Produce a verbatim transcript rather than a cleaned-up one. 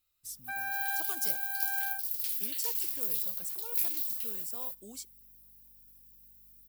있습니다. 첫 번째, 일 차 투표에서, 그러니까 삼월 팔일 투표에서 오십